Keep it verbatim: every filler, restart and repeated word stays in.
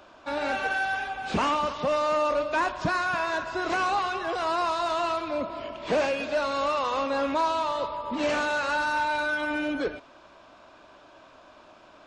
تا تربتت رایم کیدان ما